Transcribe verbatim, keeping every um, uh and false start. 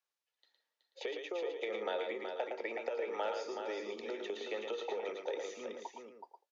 Fecho en Madrid a treinta de marzo de mil ochocientos cuarenta y cinco.